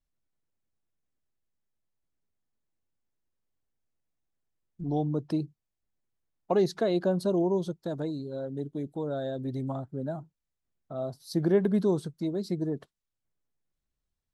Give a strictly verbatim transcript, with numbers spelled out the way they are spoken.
मोमबत्ती। और इसका एक आंसर और हो सकता है भाई, अ, मेरे को एक और आया अभी दिमाग में ना। अ, सिगरेट भी तो हो सकती है भाई, सिगरेट।